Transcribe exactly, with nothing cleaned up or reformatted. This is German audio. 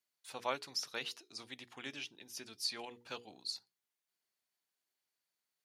Verwaltungsrecht sowie die politischen Institutionen Perus.